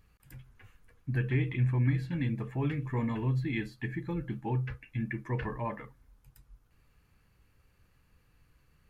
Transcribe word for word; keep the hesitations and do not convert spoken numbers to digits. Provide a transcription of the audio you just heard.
The date information in the following chronology is difficult to put into proper order.